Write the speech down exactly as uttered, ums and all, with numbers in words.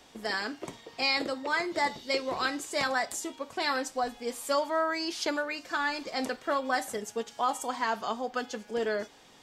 them. And the one that they were on sale at Super Clearance was the silvery, shimmery kind, and the pearlescence, which also have a whole bunch of glitter